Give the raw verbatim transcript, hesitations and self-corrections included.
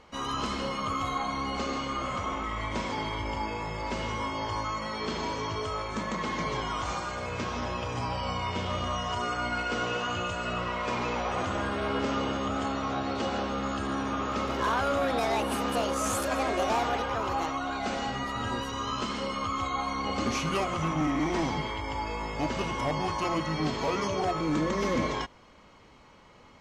쉬냐고 지금. 너 계속 가고 있잖아 지금. 빨리 오라고.